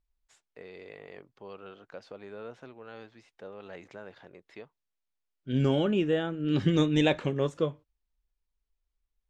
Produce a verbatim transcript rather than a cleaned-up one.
Eh, ¿por casualidad has alguna vez visitado la isla de Janitzio? No, ni idea, no, no, ni la conozco.